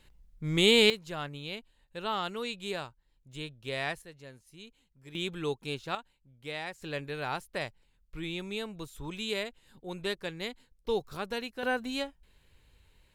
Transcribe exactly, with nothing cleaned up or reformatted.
में एह् जानियै र्‌हान होई गेआ जे गैस अजैंसी गरीब लोकें शा गैस सलैंडरै आस्तै प्रीमियम बसूलियै उं'दे कन्नै धोखाधड़ी करा दी ऐ।